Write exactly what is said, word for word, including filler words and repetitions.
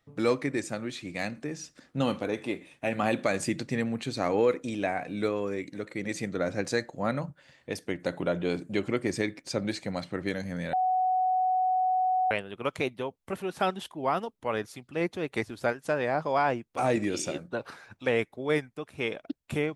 bloques de sándwich gigantes. No, me parece que además el pancito tiene mucho sabor y la, lo, de, lo que viene siendo la salsa de cubano, espectacular. Yo, yo creo que es el sándwich que más prefiero en general. Bueno, yo creo que yo prefiero el sándwich cubano por el simple hecho de que su salsa de ajo, ay, Ay, Dios santo. papito, le cuento que qué